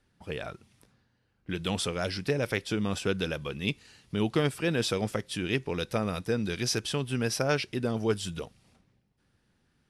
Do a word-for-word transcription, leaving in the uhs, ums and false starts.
Montréal. Le don sera ajouté à la facture mensuelle de l'abonné, mais aucun frais ne seront facturés pour le temps d'antenne de réception du message et d'envoi du don.